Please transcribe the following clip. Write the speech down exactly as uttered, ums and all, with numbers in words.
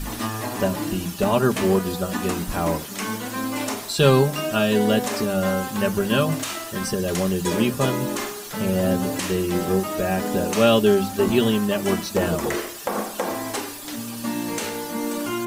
that the daughter board is not getting power. So I let uh, Nebra know and said I wanted a refund, and they wrote back that, well, there's the helium network's down.